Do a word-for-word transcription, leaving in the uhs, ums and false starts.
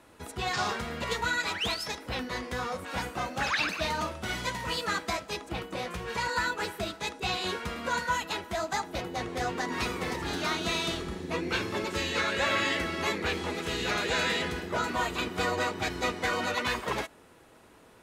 skill. If you want to catch the criminals, just Colmore and Phil, the cream of the detectives. They'll always save the day. Colmore and Phil, they'll fit the bill. The men from the D I A. The men from the D I A. The men from the D I A. Colmore and Phil will fit the bill. The men from the